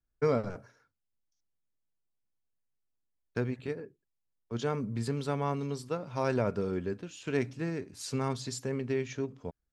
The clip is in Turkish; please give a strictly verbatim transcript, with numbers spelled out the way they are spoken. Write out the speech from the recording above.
Değil mi? Tabii ki. Hocam bizim zamanımızda hala da öyledir. Sürekli sınav sistemi değişiyor,